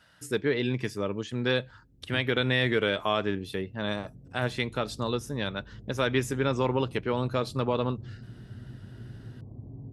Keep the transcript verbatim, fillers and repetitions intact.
yapıyor, elini kesiyorlar. Bu şimdi kime göre neye göre adil bir şey. Yani her şeyin karşına alırsın yani. Mesela birisi birine zorbalık yapıyor. Onun karşısında bu adamın